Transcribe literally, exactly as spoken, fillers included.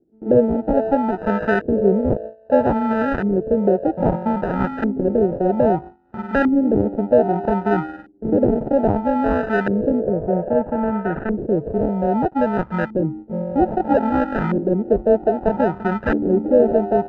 Đơn giản sẽ phân biệt thành phố tư vấn một, tôi đánh nhớ người tương đối kết quả khi bạn học sinh tới đầu với đầu. Ban nhiên đó chúng tôi đến công viên. Sau đó sau đó hôm nay thì đứng chân ở vườn cây cho nên về sinh sửa khi mới mất liên lạc một lần. Lúc phát hiện hai cả người đến của tôi cũng có thể khiến tôi lấy chơi lên tôi